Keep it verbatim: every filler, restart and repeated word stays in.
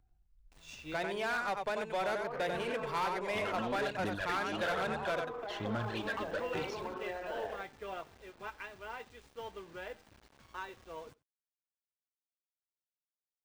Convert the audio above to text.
कन्या अपन वरक दहिन भाग में अपन स्थान ग्रहण कर। Oh my god! When I just saw the red, I thought.